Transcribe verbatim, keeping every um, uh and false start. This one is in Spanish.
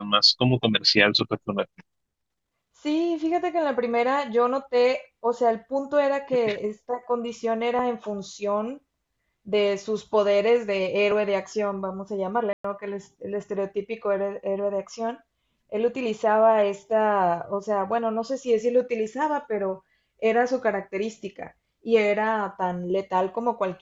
más como comercial su personaje. Sí, fíjate que en la primera yo noté, o sea, el punto era que esta condición era en función de sus poderes de héroe de acción, vamos a llamarle, ¿no? Que el, es- el estereotípico héroe, héroe de acción. Él utilizaba esta, o sea, bueno, no sé si decirlo utilizaba, pero era su característica y era tan letal como cualquier